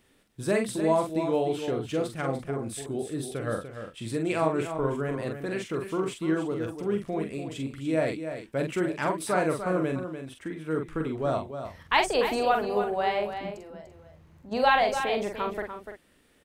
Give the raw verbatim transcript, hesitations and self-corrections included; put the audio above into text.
Zeng's lofty goals show just how important school is to her. She's in the honors program and finished her first year with a three point eight G P A. Venturing outside of Herman has treated her pretty well. I say if you want to move away, do it. You got to expand your comfort.